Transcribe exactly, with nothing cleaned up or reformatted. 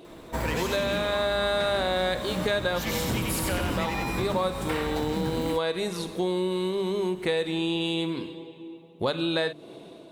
أولئك لهم مغفرة ورزق كريم والذين